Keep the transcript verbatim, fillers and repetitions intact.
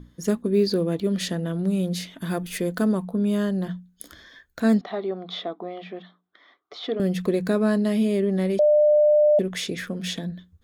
Riza kuba izooba ry'omushana mwingi aha bicweka makumi ana kandi tihari omugisha gw'enjura. Tikirungi kureka abaana aheeru nari ekirikushiisha omushana.